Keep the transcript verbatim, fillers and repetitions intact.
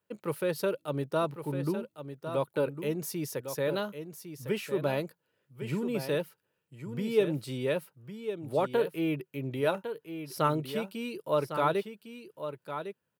Professor Amitabh Kundu, doctor NC. Saxena, विश्व bank, UNICEF, BMGF, water aid India, सांख्यिकी और कार्यिकी और कार्य